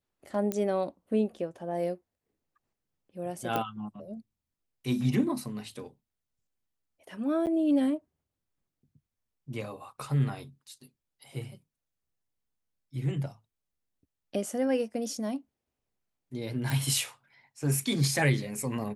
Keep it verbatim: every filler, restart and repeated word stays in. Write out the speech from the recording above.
感じの雰囲気を漂らせてああ、え、いるのそんな人。たまにいない？いや、わかんない。ちょっと、え、いるんだ。え、それは逆にしない？いや、ないでしょ。それ好きにしたらいいじゃん、そんなの。